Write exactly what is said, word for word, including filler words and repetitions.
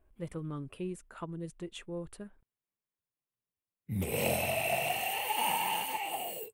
Little monkeys, common as ditch water.